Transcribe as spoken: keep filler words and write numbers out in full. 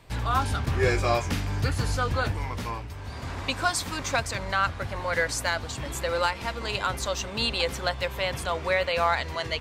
Awesome. Yeah, it's awesome. This is so good. Oh my God. Because food trucks are not brick and mortar establishments, they rely heavily on social media to let their fans know where they are and when they